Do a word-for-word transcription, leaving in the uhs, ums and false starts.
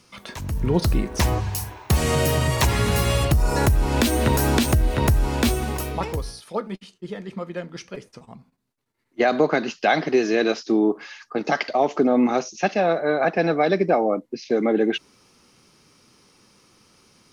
Los geht's. Markus, freut mich, dich endlich mal wieder im Gespräch zu haben. Ja, Burkhard, ich danke dir sehr, dass du Kontakt aufgenommen hast. Es hat ja, äh, hat ja eine Weile gedauert, bis wir mal wieder gesprochen haben.